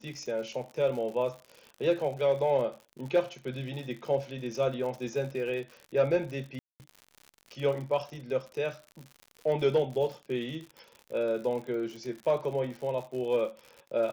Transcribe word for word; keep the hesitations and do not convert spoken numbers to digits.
c'est un champ tellement vaste. Rien qu'en regardant une carte, tu peux deviner des conflits, des alliances, des intérêts. Il y a même des pays qui ont une partie de leur terre en dedans d'autres pays. Euh, donc, euh, je ne sais pas comment ils font là pour euh, euh,